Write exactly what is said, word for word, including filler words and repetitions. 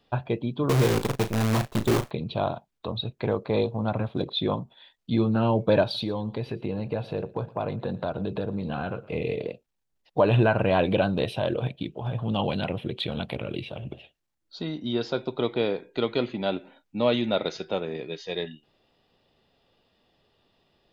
más que títulos y hay otros que tienen más títulos que hinchada. Entonces creo que es una reflexión y una operación que se tiene que hacer pues para intentar determinar eh, cuál es la real grandeza de los equipos. Es una buena reflexión la que realizas, Luis. Sí, y exacto, creo que, creo que al final no hay una receta de, de ser el